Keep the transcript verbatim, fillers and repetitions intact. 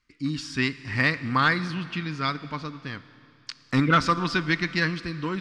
e ser re, mais utilizada com o passar do tempo. É engraçado você ver que aqui a gente tem dois